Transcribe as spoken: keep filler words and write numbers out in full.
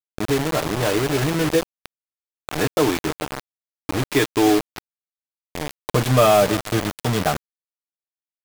안 되는 거 아니냐 이런 얘기를 했는데 안 했다고 얘기했다. 이렇게 또 거짓말이 들통이 난